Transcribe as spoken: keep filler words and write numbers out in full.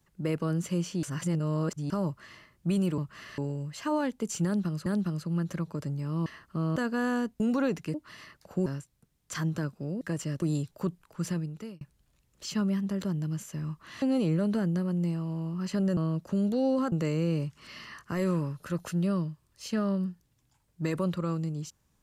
매번 세 시 사세너에서 미니로 샤워할 때 지난 방송, 지난 방송만 들었거든요. 어, 하다가 공부를 늦게 고 잔다고까지 하고 이 곧 고삼인데 시험이 한 달도 안 남았어요. 수능은 일 년도 안 남았네요. 하셨는데 어, 공부하는데 아유 그렇군요. 시험 매번 돌아오는 이